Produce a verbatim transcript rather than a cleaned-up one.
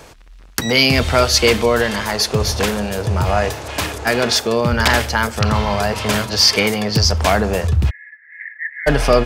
Being a pro skateboarder and a high school student is my life. I go to school and I have time for a normal life, you know. Just skating is just a part of it. It's hard to focus